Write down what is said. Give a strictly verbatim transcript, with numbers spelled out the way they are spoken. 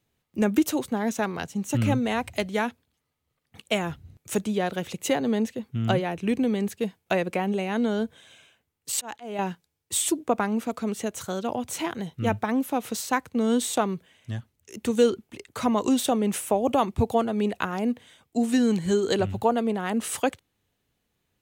når vi to snakker sammen, Martin, så mm. kan jeg mærke, at jeg er, fordi jeg er et reflekterende menneske, mm. og jeg er et lyttende menneske, og jeg vil gerne lære noget, så er jeg super bange for at komme til at træde dig over tæerne. Mm. Jeg er bange for at få sagt noget, som, ja. du ved, kommer ud som en fordom på grund af min egen uvidenhed, eller mm. på grund af min egen frygt.